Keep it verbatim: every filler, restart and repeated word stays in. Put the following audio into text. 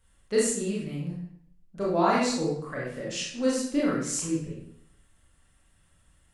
This evening, the wise old crayfish was very sleepy.